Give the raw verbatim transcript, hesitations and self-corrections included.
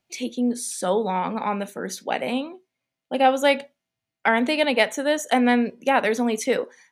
taking so long on the first wedding. Like, I was like, aren't they going to get to this? And then, yeah, there's only two.